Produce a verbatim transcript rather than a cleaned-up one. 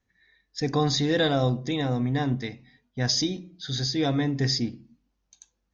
Se considera la doctrina dominante, y así sucesivamente si.